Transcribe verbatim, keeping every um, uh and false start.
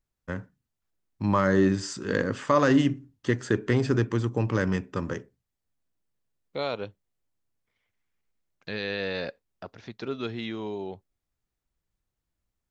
né? Mas é, fala aí o que é que você pensa, depois eu complemento também. Cara, é, a Prefeitura do Rio